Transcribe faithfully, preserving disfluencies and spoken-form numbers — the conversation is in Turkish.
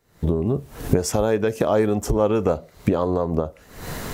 olduğunu ve saraydaki ayrıntıları da bir anlamda